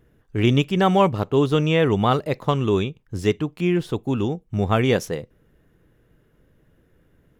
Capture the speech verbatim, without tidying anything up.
ৰিণিকী নামৰ ভাটৌজনীয়ে ৰুমাল এখন লৈ জেতুকীৰ চকুলো মোহাৰি আছে।